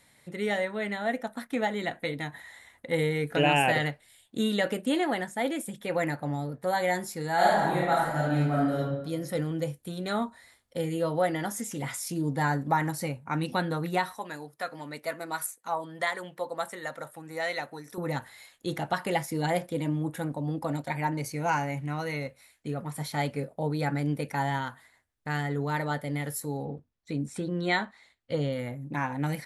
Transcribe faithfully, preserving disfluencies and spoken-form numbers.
Intriga de, bueno, a ver, capaz que vale la pena eh, Claro. conocer. Y lo que tiene Buenos Aires es que, bueno, como toda gran ciudad, a mí me pasa también cuando pienso en un destino, eh, digo, bueno, no sé si la ciudad, va, no sé, a mí cuando viajo me gusta como meterme más, ahondar un poco más en la profundidad de la cultura. Y capaz que las ciudades tienen mucho en común con otras grandes ciudades, ¿no? De, digo, más allá de que obviamente cada, cada lugar va a tener su, su insignia, eh, nada, no deja